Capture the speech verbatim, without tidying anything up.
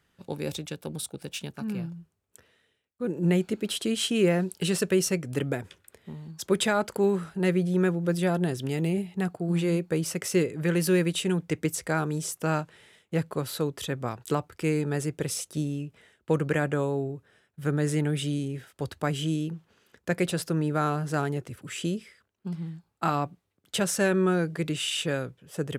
ověřit, že tomu skutečně tak hmm. je. Nejtypičtější je, že se pejsek drbe. Hmm. Zpočátku nevidíme vůbec žádné změny na kůži, pejsek si vylizuje většinou typická místa, jako jsou třeba tlapky mezi prstí, pod bradou, v mezinoží, v podpaží. Také často mívá záněty v uších. Hmm. A časem, když se